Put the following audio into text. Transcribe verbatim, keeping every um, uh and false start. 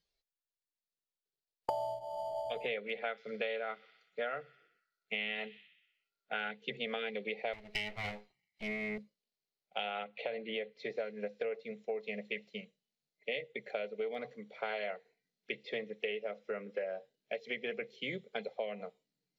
Okay, we have some data here, and uh, keep in mind that we have data in uh, calendar year two thousand thirteen, fourteen, and fifteen. Okay, because we want to compare between the data from the S V B W Cube and the Horner.